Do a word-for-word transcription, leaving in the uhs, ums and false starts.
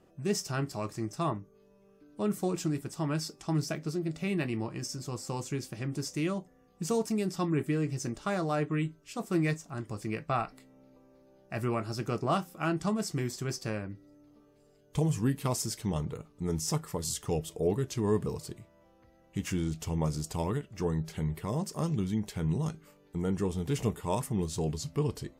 this time targeting Tom. Unfortunately for Thomas, Tom's deck doesn't contain any more instants or sorceries for him to steal, resulting in Tom revealing his entire library, shuffling it and putting it back. Everyone has a good laugh and Thomas moves to his turn. Thomas recasts his commander and then sacrifices Corpse Augur to her ability. He chooses Tom as his target, drawing ten cards and losing ten life, and then draws an additional card from Lizalda's ability.